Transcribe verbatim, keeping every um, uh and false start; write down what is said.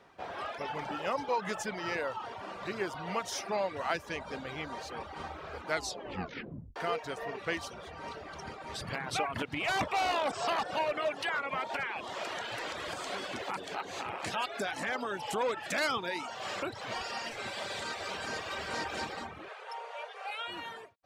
But when Biyombo gets in the air, he is much stronger, I think, than Mahinmi. So that's contest for the Pacers. This pass off to Biyombo. Oh, no doubt about that. Cock the hammer and throw it down, hey.